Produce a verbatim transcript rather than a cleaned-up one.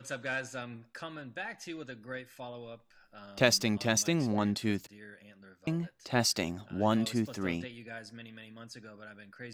What's up, guys? I'm coming back to you with a great follow-up. Um, testing, testing, one, two, three. Testing, one, two, three. I was supposed to update you guys many, many months ago, but I've been crazy.